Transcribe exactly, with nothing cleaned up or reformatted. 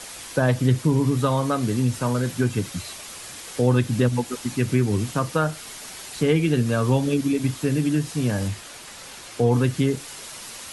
Belki de kurulduğu zamandan beri insanlar hep göç etmiş. Oradaki demografik yapıyı bozmuş. Hatta şeye gidelim ya, Roma'yı bile bittiğini bilirsin yani. Oradaki